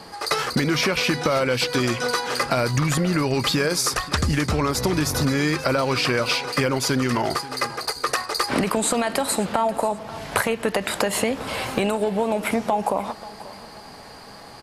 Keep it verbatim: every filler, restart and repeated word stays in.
Mais ne cherchez pas à l'acheter. À douze mille euros pièce, il est pour l'instant destiné à la recherche et à l'enseignement. Les consommateurs ne sont pas encore prêts, peut-être tout à fait, et nos robots non plus, pas encore.